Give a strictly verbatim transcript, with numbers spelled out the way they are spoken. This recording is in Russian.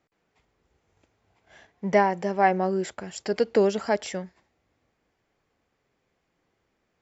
да давай малышка что то тоже хочу